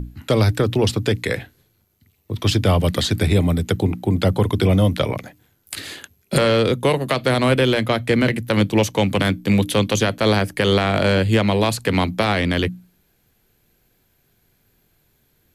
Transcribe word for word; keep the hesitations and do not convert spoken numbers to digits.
tällä hetkellä tulosta tekee? Voitko sitä avata sitten hieman, että kun, kun tämä korkotilanne on tällainen? Öö, korkokattehan on edelleen kaikkein merkittävin tuloskomponentti, mutta se on tosiaan tällä hetkellä ö, hieman laskemaan päin, eli